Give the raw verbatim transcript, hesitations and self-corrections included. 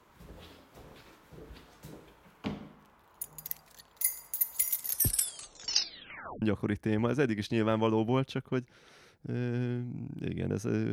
Gyakori téma, ez eddig is nyilvánvaló volt, csak hogy euh, igen, ez